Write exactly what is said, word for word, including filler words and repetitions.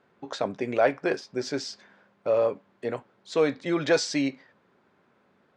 look something like this. This is, uh, you know, so it, you'll just see